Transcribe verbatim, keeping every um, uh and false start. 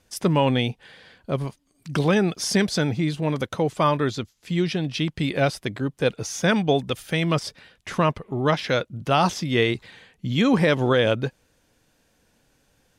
testimony of Glenn Simpson. He's one of the co-founders of Fusion G P S, the group that assembled the famous Trump-Russia dossier. You have read